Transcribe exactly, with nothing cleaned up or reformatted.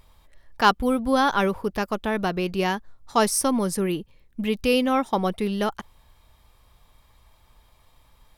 কাপোৰ বোৱা আৰু সূতা কটাৰ বাবে দিয়া শস্য মজুৰি ব্ৰিটেইনৰ সমতুল্য আছিল।